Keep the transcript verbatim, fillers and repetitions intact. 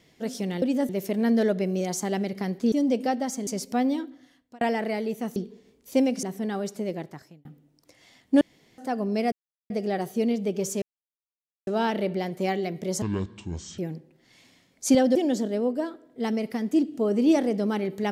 Regional. La autoridad de Fernando López Miras a la mercantilización de catas en España para la realización de Cemex en la zona oeste de Cartagena. No basta con meras declaraciones de que se va a replantear la empresa. La actuación. Si la autorización no se revoca, la mercantil podría retomar el plan